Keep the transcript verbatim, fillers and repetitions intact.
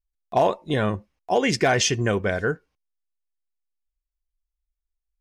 All, you know, all these guys should know better.